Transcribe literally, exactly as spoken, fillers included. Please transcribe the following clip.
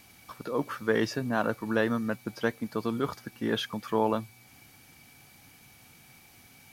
Er wordt ook verwezen naar de problemen met betrekking tot de luchtverkeerscontrole.